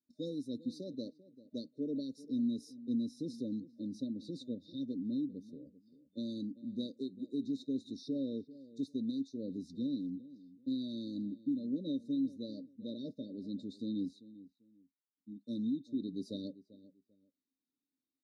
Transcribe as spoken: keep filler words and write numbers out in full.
plays, like you said, that that quarterbacks in this in this system in San Francisco haven't made before, and that it it just goes to show just the nature of his game. And you know, one of the things that that I thought was interesting is, and you tweeted this out,